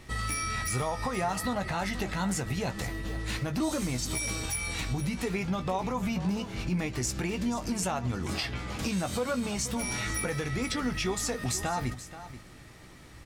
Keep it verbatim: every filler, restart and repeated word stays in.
Z roko jasno nakažite, kam zavijate. Na drugem mestu. Bodite vedno dobro vidni, imejte sprednjo in zadnjo luč. In na prvem mestu pred rdečo lučjo se ustavite.